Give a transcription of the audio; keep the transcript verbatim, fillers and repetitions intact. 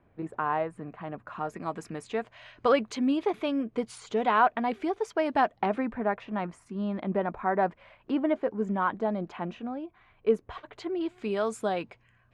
these eyes and kind of causing all this mischief. But like, to me, the thing that stood out, and I feel this way about every production I've seen and been a part of, even if it was not done intentionally, is Puck to me feels like